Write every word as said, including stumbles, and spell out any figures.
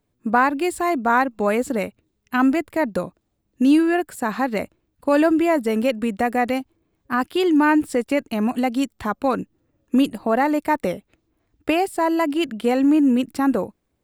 ᱵᱟᱨᱜᱮᱥᱟᱭ ᱵᱟᱨ ᱵᱚᱭᱮᱥ ᱨᱮ ᱟᱢᱵᱮᱫᱽᱠᱚᱨ ᱫᱚ ᱱᱤᱭᱩᱤᱭᱚᱨᱠ ᱥᱟᱦᱟᱨ ᱨᱮ ᱠᱚᱞᱚᱢᱵᱤᱭᱟ ᱡᱮᱜᱮᱫ ᱵᱤᱨᱫᱟᱹᱜᱟᱲ ᱨᱮ ᱟᱹᱠᱤᱞ ᱢᱟᱹᱱ ᱥᱮᱪᱮᱫ ᱮᱢᱚᱜ ᱞᱟᱹᱜᱤᱫ ᱛᱷᱟᱯᱚᱱ ᱢᱤᱫ ᱦᱚᱨᱟ ᱞᱮᱠᱟᱛᱮ ᱯᱮ ᱥᱟᱞ ᱞᱟᱹᱜᱤᱫ ᱜᱮᱞᱢᱤᱛ ᱢᱤᱫ ᱪᱟᱸᱫᱚ